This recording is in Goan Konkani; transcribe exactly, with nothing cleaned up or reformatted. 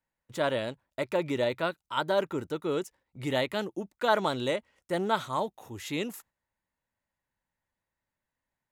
कर्मचाऱ्यान एका गिरायकाक आदार करतकच गिरायकान उपकार मानले तेन्ना हांव खोशेन फुल्लों.